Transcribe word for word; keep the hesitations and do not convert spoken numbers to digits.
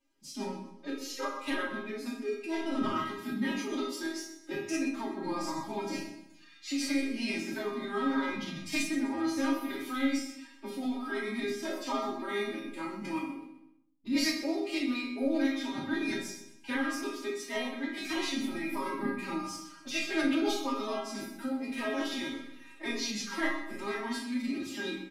So, it struck Karen that there was a big gap in the market for natural lipsticks that didn't compromise on quality. She spent years developing her own range and testing them on herself with a phrase before creating her self-titled brand at Gun Diamond. Using all kiwi, all natural ingredients, Karen's lipsticks gained a reputation for their vibrant colours. She's been endorsed by the likes of Kourtney Kardashian, and she's cracked the glamorous beauty industry.